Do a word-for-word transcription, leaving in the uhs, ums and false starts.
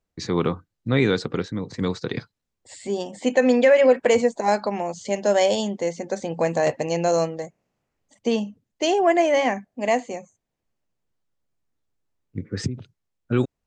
y seguro. No he ido a eso, pero sí me, sí me gustaría. Sí, sí, también yo averigué el precio, estaba como ciento veinte, ciento cincuenta, dependiendo dónde. Sí, sí, buena idea, gracias. Y pues sí.